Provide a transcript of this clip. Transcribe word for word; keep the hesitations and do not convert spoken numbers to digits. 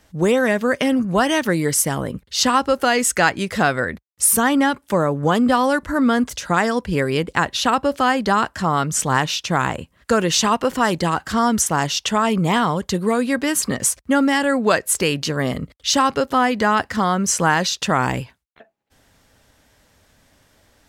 Wherever and whatever you're selling, Shopify's got you covered. Sign up for a one dollar per month trial period at shopify.com slash try. Go to shopify.com slash try now to grow your business, no matter what stage you're in. Shopify.com slash try.